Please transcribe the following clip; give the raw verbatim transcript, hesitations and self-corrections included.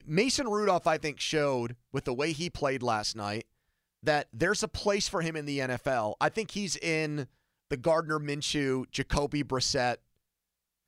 Mason Rudolph, I think, showed with the way he played last night that there's a place for him in the N F L. I think he's in the Gardner Minshew, Jacoby Brissett